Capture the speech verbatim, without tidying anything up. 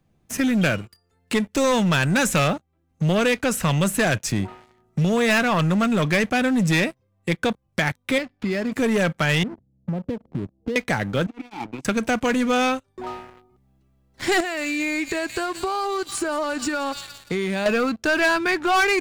Cylinder किंतु मानस मोर एक समस्या अच्छी मु यार अनुमान लगाई पारुनी जे एक पैकेट तैयारी करिया पई मते केते कागज आवश्यकता पड़िबो। एटा तो बहुत सहज यार उत्तर आमे गणित